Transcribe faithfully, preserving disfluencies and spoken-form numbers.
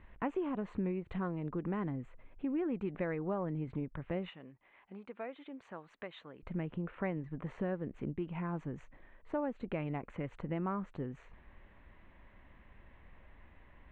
As he had a smooth tongue and good manners, he really did very well in his new profession, and he devoted himself specially to making friends with the servants in big houses, so as to gain access to their masters.